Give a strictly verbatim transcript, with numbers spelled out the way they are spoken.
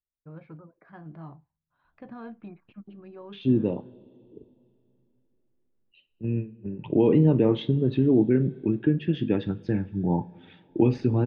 有的时候都能看到，跟他们比什么什么优势。是的，嗯，嗯我印象比较深的，其实我个人，我个人确实比较喜欢自然风光。我喜欢